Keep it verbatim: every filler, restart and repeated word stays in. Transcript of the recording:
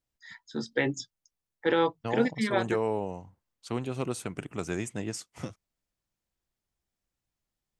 suspenso. Pero creo No, que te lleva. según yo, según yo solo es en películas de Disney y eso.